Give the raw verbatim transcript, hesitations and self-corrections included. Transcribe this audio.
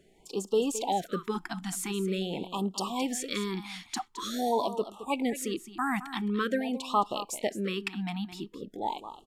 is based off the book of the same name and dives in to all of the pregnancy, birth, and mothering topics that make many people blush.